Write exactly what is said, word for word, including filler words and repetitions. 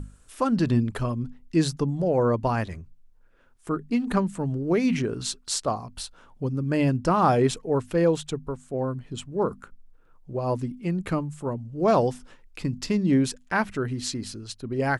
Funded income is the more abiding. For income from wages stops when the man dies or fails to perform his work, while the income from wealth continues after he ceases to be active.